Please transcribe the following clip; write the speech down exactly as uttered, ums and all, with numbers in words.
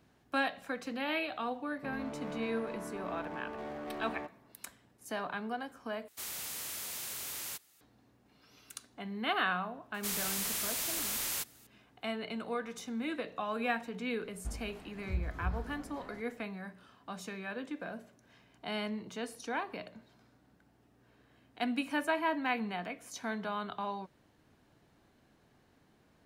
But for today, all we're going to do is do automatic. Okay, so I'm gonna click. And now I'm going to click move. And in order to move it, all you have to do is take either your Apple Pencil or your finger. I'll show you how to do both. And just drag it. And because I had magnetics turned on all